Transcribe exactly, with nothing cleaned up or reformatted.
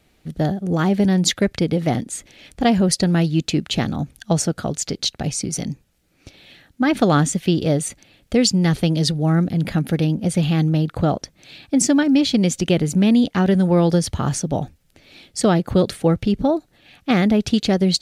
the live and unscripted events that I host on my YouTube channel, also called Stitched by Susan. My philosophy is there's nothing as warm and comforting as a handmade quilt, and so my mission is to get as many out in the world as possible. So I quilt for people, and I teach others